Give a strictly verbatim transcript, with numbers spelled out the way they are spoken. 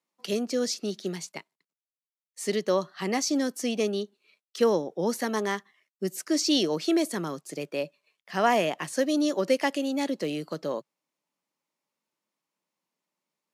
献上しに行きました。すると話のついでに、今日王様が美しいお姫様を連れて川へ遊びにお出かけになるということを